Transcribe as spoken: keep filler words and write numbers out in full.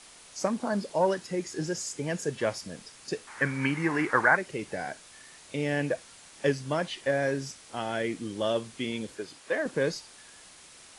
sometimes all it takes is a stance adjustment to immediately eradicate that. And as much as I love being a physical therapist,